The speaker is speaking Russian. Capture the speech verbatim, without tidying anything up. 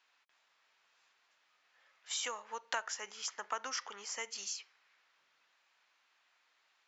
все вот так садись на подушку не садись